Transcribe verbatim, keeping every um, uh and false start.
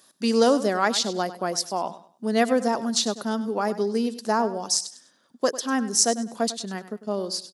Below there I shall likewise fall, whenever that one shall come who I believed thou wast. What time the sudden question I proposed?